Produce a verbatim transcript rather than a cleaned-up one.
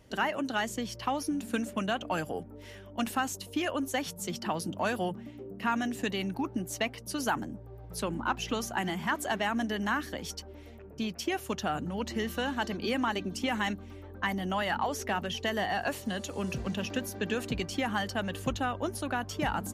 dreiunddreißigtausendfünfhundert Euro. Und fast vierundsechzigtausend Euro kamen für den guten Zweck zusammen. Zum Abschluss eine herzerwärmende Nachricht. Die Tierfutter-Nothilfe hat im ehemaligen Tierheim eine neue Ausgabestelle eröffnet und unterstützt bedürftige Tierhalter mit Futter und sogar Tierarzt.